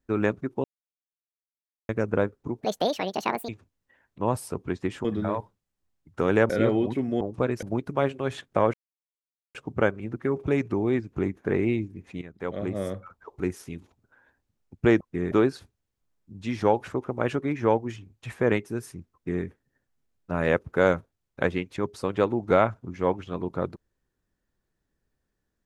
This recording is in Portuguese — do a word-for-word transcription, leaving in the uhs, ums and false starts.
Eu lembro que quando o Mega Drive pro PlayStation, a gente achava assim. Nossa, o PlayStation Todo, né? real. Então ele é Era muito outro mundo. bom, parece muito mais nostálgico pra mim do que o Play dois, o Play três, enfim, até o Play, Aham. até o Play cinco. O Play dois de jogos foi o que eu mais joguei jogos diferentes assim, porque na época a gente tinha a opção de alugar os jogos na locadora.